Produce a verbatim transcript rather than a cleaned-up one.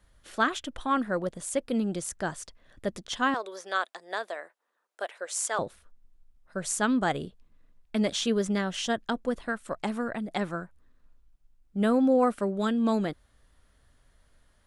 flashed upon her with a sickening disgust that the child was not another, but herself, her somebody, and that she was now shut up with her forever and ever. No more for one moment